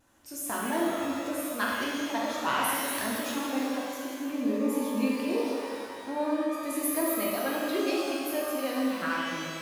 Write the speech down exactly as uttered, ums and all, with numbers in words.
zusammen und das macht eben total Spaß, sich das anzuschauen, weil ich habe das Gefühl, die mögen sich wirklich und das ist ganz nett. Aber natürlich gibt es jetzt wieder einen Haken.